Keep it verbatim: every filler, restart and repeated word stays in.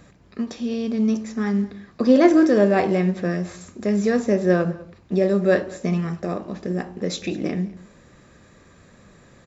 okay the next one okay let's go to the light lamp first does yours has a yellow bird standing on top of the light the street lamp